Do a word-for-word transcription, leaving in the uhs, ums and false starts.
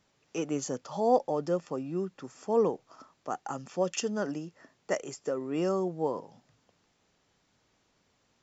It is a tall order for you to follow, but unfortunately that is the real world.